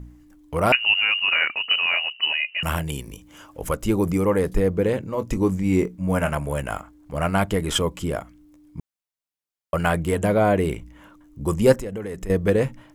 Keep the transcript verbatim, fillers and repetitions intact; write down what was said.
Ora na hanini ubatie guthii urorete mbere no ti guthii mwena na mwena. Mwana nake agicokia, ona ngiendaga ri nguthii atia ndorete mbere